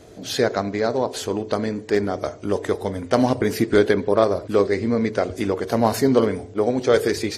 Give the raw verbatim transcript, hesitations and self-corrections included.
No se ha cambiado absolutamente nada. Lo que os comentamos a principio de temporada, lo que dijimos en mitad y lo que estamos haciendo lo mismo. Luego muchas veces decís,